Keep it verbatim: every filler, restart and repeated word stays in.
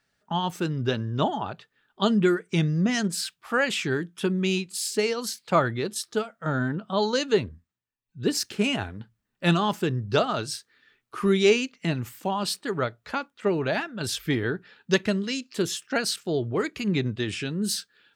often than not, under immense pressure to meet sales targets to earn a living. This can, and often does, create and foster a cutthroat atmosphere that can lead to stressful working conditions,